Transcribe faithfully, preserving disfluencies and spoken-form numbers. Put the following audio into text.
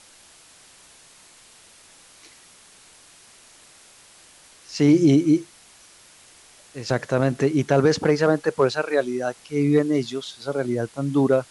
Sí, y, y- exactamente. Y tal vez precisamente por esa realidad que viven ellos, esa realidad tan dura,